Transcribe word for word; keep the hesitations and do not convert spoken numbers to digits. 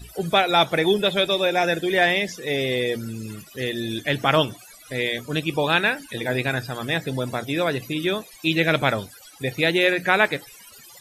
un par, la pregunta sobre todo de la tertulia es eh, el, el parón. Eh, un equipo gana, el Cádiz gana en San Mamés, hace un buen partido, Vallecillo, y llega el parón. Decía ayer Cala que